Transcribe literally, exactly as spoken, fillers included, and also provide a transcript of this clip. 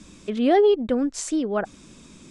really don't see what